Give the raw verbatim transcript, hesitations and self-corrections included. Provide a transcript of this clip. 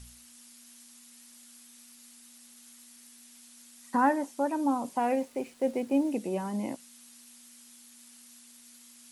Servis var ama serviste, işte, dediğim gibi, yani